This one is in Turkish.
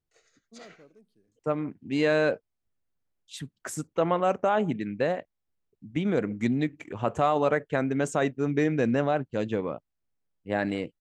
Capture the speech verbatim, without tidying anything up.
Ne yapardın ki? Tam bir ya, şu kısıtlamalar dahilinde bilmiyorum, günlük hata olarak kendime saydığım benim de ne var ki acaba? Yani